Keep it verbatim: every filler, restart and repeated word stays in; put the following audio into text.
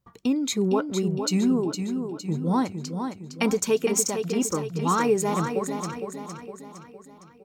into what into we what do, do, do want, want, and to take it and a step deeper. Why is that important?